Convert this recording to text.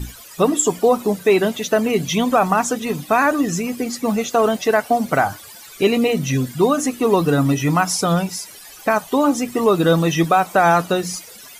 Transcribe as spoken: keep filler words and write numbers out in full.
Vamos supor que um feirante está medindo a massa de vários itens que um restaurante irá comprar. Ele mediu doze quilogramas de maçãs, quatorze quilogramas de batatas,